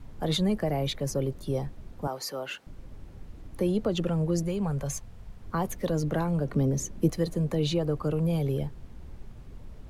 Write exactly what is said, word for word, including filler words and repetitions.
Ar žinai, ką reiškia solitie? Klausiu aš. Tai ypač brangus deimantas, atskiras brangakmenis įtvirtintas žiedo karūnėlėje.